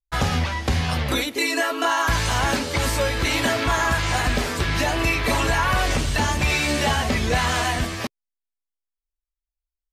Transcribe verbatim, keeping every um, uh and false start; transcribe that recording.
Ako'y tinamaan, puso'y tinamaan, sadyang ikaw lang ang tanging dahilan.